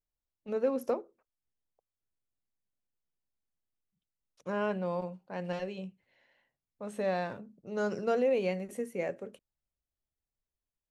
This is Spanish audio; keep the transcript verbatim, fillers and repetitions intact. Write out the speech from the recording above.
¿No te gustó? Ah, no, a nadie. O sea, no, no le veía necesidad porque